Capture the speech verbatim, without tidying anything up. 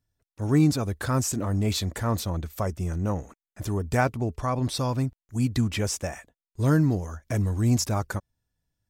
Marines are the constant our nation counts on to fight the unknown. And through adaptable problem solving, we do just that. Learn more at marines dot com.